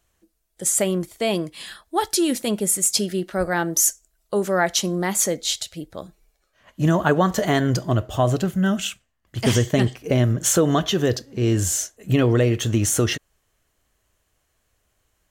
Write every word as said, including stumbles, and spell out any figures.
the same thing. What do you think is this T V program's overarching message to people? You know, I want to end on a positive note, because I think um, so much of it is, you know, related to these social